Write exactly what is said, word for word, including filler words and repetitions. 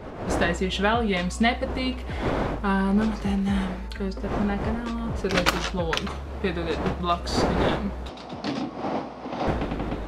Iztaisīšu vēl, ja jums nepatīk. Uh, nu, tad, uh, ko jūs tad manā kanālā, atcerieties logu. Piedodiet, bet blakus viņām.